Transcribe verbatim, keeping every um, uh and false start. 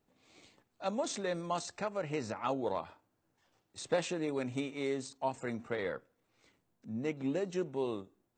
A Muslim must cover his awrah, especially when he is offering prayer. Negligible